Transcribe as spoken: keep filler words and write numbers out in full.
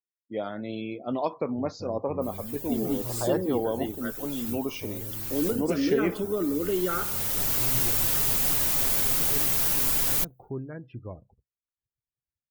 يعني انا اكتر ممثل اعتقد انا حبيته في حياتي هو ممكن يكون نور الشريف. 我们 نور 怎么样 الشريف 通过颅内压 困难去搞。